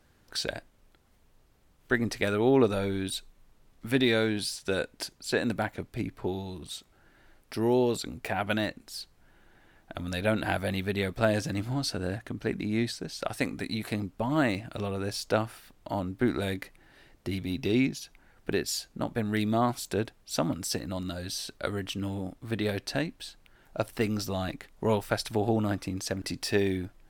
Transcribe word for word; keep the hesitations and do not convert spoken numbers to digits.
set, bringing together all of those videos that sit in the back of people's drawers and cabinets, and when they don't have any video players anymore, so they're completely useless. I think that you can buy a lot of this stuff on bootleg D V Ds, but it's not been remastered. Someone's sitting on those original videotapes of things like Royal Festival Hall nineteen seventy-two,